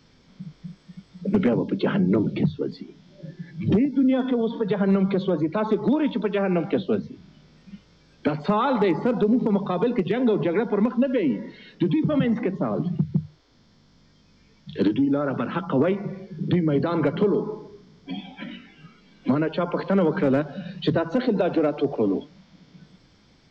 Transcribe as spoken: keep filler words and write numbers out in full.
نو بیا به په جهنم کې سوځي دې دنیا کې اوس په جهنم کې سوځي تاسې ګورئ چې په جهنم کې سوځي دا سال دی سر د موږ په مقابل کې جنګ او جګړه پر مخ نه بیایي د دوی په منځ کې سال دی د دوی لاره برحقه وای دوی میدان ګټلو ما نه چا پوښتنه وکړله چې دا څه خل دا جرأت وکړلو